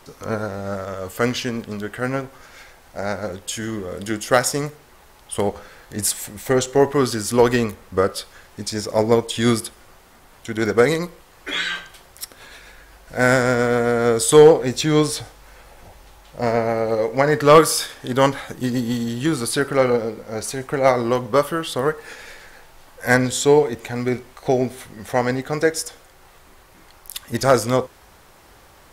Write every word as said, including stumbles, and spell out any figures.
uh, function in the kernel uh, to uh, do tracing. So its f first purpose is logging, but it is a lot used to do debugging. Uh, so it uses uh, when it logs, it don't it, it use a circular a circular log buffer, sorry, and so it can be called f from any context. It has not